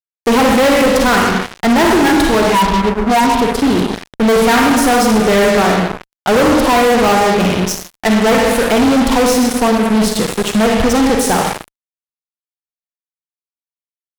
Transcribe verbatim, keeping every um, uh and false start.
They had a very good time, and nothing untoward happened with the warmth or tea when they found themselves in the berry garden, a little tired of all their games, and ripe for any enticing form of mischief which might present itself.